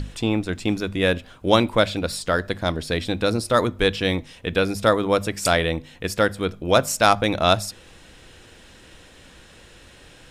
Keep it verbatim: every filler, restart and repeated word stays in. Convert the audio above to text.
teams or teams at the edge one question to start the conversation. It doesn't start with bitching. It doesn't start with what's exciting. It starts with what's stopping us.